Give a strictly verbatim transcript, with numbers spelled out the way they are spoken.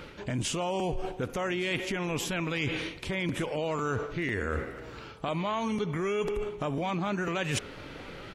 And so the thirty-eighth General Assembly came to order here. Among the group of one hundred legislators